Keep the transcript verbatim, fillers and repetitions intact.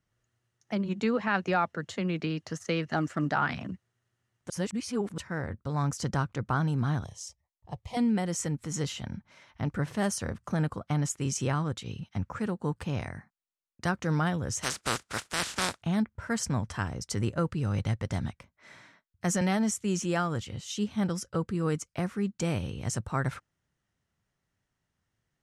And you do have the opportunity to save them from dying. The video heard belongs to Doctor Bonnie Milas, a Penn Medicine physician and professor of clinical anesthesiology and critical care. Doctor Milas has both professional and personal ties to the opioid epidemic. As an anesthesiologist, she handles opioids every day as a part of her